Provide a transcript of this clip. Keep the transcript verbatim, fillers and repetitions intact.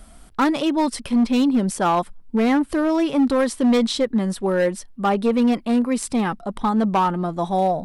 Unable to contain himself, Rand thoroughly endorsed the midshipman's words by giving an angry stamp upon the bottom of the hull.